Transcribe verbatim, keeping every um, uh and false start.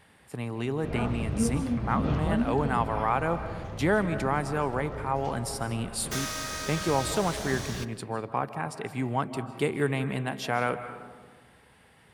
Anthony Leela, Damian Zink, Mountain Man, Owen Alvarado, Jeremy Drysdale, Ray Powell, and Sunny Sweet. Thank you all so much for your continued support of the podcast. If you want to get your name in that shout out,